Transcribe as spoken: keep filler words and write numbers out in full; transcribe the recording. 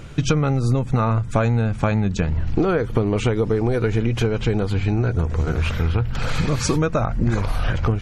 Liczymy znów na fajny, fajny dzień. No jak pan marszałek obejmuje, to się liczy raczej na coś innego, powiem szczerze. No w sumie tak. No, jakąś